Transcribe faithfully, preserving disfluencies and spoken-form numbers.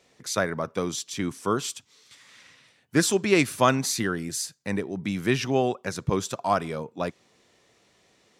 Excited about those two first. This will be a fun series, and it will be visual as opposed to audio. Like